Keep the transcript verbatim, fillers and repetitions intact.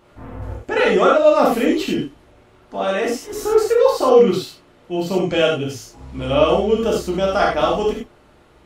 Peraí, olha lá na frente. Parece que são os dinossauros. Ou são pedras. Não, Utas, se tu me atacar, eu vou ter que